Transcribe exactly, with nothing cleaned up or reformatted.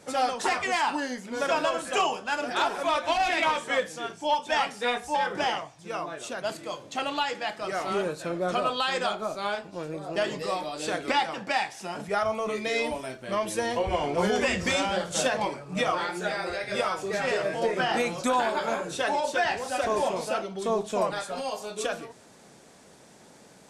So check it out. Squeeze, let, let him do it. Let him do it. All y'all bitches. Fall back, son. Fall back. Yo, check. Let's go. Turn the light back up, son. Yeah, turn back up. Turn the light up, son. There you go. Check back to back, son. If y'all don't know the name, know what I'm saying? Hold on. Who that, B? Check it. Yo, yo, yeah. Fall back. Big dog. Check it. Fall back, son. Second, second, boy. Check it.